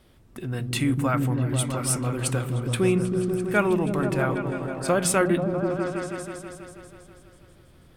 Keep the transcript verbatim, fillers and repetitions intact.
and then two platformers plus some other stuff in between. Got a little burnt out, so I decided